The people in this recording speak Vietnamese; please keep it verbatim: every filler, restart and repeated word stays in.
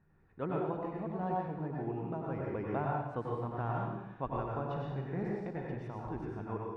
Đó là qua kênh hotline không hai bốn ba bảy bảy ba sáu sáu tám tám hoặc là qua trang fanpage ép em chín sáu Thời sự Hà Nội.